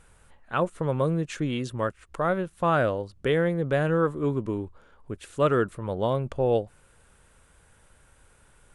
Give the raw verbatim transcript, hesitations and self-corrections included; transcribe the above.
Out from among the trees marched private files bearing the banner of Oogaboo, which fluttered from a long pole.